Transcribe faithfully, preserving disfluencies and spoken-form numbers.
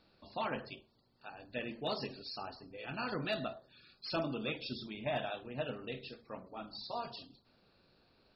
authority uh, that it was exercising there. And I remember some of the lectures we had. Uh, we had a lecture from one sergeant